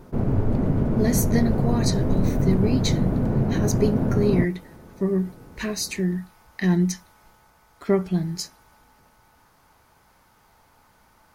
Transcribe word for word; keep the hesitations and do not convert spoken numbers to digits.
Less than a quarter of the region has been cleared for pasture and cropland.